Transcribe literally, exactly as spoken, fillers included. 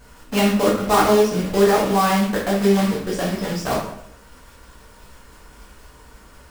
Hand corked bottles and poured out wine for everyone who presented himself.